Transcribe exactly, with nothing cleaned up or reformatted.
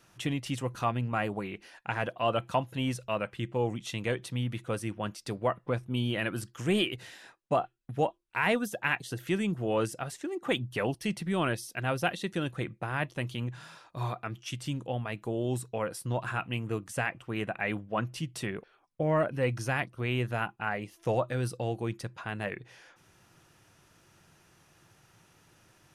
opportunities were coming my way. I had other companies, other people reaching out to me because they wanted to work with me, and it was great. But what I was actually feeling was, I was feeling quite guilty, to be honest. And I was actually feeling quite bad, thinking, oh, I'm cheating on my goals, or it's not happening the exact way that I wanted to, or the exact way that I thought it was all going to pan out.